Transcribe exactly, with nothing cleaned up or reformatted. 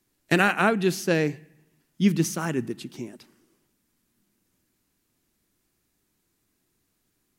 And I, I would just say, you've decided that you can't.